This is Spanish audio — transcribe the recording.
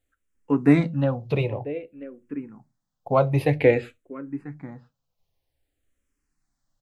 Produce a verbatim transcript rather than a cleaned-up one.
o de neutrino. De neutrino. ¿Cuál dices que es? ¿Cuál dices que es?